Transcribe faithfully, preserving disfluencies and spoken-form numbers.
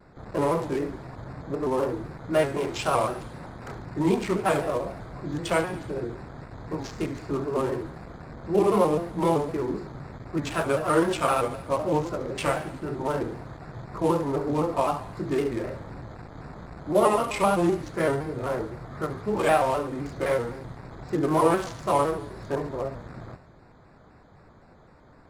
Lastly, with the word making a charge. The neutral alcohol is a charged fluid and sticks to the balloon. Water mo- molecules, which have their own charge, are also attracted to the balloon, causing the water pipe to deviate. Why not try these experiments at home? For a full outline of the experiment, see the Morris Science Center.